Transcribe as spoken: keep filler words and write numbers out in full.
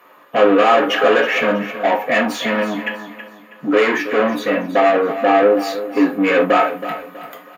A large collection of ancient gravestones and burials is nearby.